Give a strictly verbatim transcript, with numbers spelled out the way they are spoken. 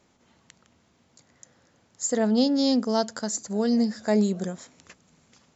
сравнение гладкоствольных калибров